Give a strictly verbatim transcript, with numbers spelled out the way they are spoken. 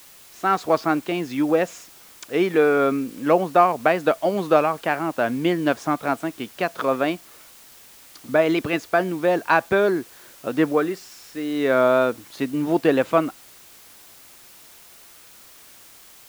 cent soixante-quinze U S. Et l'once d'or baisse de onze dollars quarante à mille neuf cent trente-cinq virgule quatre-vingts. Ben, les principales nouvelles, Apple a dévoilé ses, euh, ses nouveaux téléphones